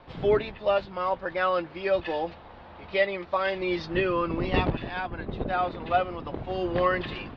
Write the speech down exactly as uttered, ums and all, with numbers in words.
forty plus mile per gallon vehicle. You can't even find these new, and we happen to have it in two thousand eleven with a full warranty.